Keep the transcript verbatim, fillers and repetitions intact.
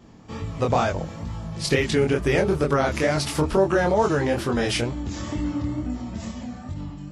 the Bible. Stay tuned at the end of the broadcast for program ordering information.